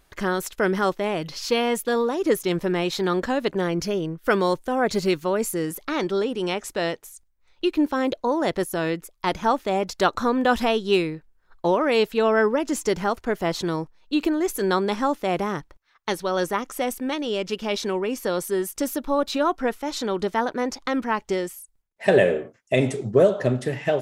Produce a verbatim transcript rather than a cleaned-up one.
Cast from Health Ed shares the latest information on COVID nineteen from authoritative voices and leading experts. You can find all episodes at health ed dot com dot a u. Or if you're a registered health professional, you can listen on the Health Ed app, as well as access many educational resources to support your professional development and practice. Hello, and welcome to Health